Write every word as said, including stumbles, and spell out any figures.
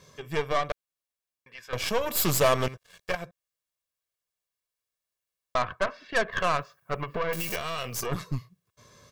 wir waren in dieser Show zusammen. Der hat Ach, das ist ja krass. Hat man vorher nie geahnt, so.